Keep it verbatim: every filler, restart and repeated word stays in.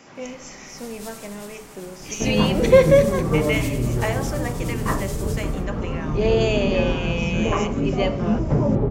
Yes, so Eva cannot wait to swim. And then I also like it because there's also an indoor playground. Yes, yes, yes.